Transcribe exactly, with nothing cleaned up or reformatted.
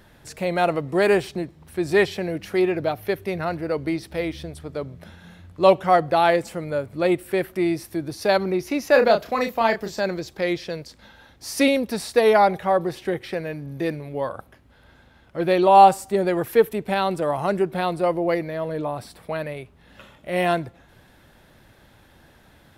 This came out of a British physician who treated about fifteen hundred obese patients with a low-carb diets from the late fifties through the seventies. He said about twenty-five percent of his patients seemed to stay on carb restriction and didn't work. Or they lost, you know, they were fifty pounds or one hundred pounds overweight and they only lost twenty. And